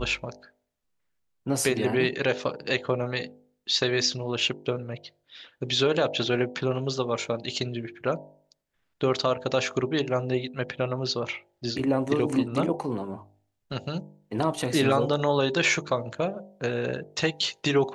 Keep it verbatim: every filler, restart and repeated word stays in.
ulaşmak. Nasıl Belli yani? bir refah, ekonomi seviyesine ulaşıp dönmek. Biz öyle yapacağız. Öyle bir planımız da var şu an. İkinci bir plan. Dört arkadaş grubu İrlanda'ya gitme planımız var. Dil, dil İrlanda'da dil, dil okuluna. okuluna mı? Hı hı. E ne yapacaksınız orada? İrlanda'nın olayı da şu kanka. e, tek dil okulu